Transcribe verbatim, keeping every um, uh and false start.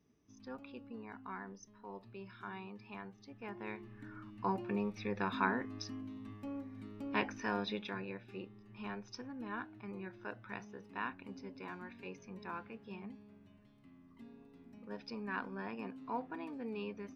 Still keeping your arms pulled behind, hands together, opening through the heart. Exhale as you draw your feet, hands to the mat, and your foot presses back into downward facing dog again. Lifting that leg and opening the knee this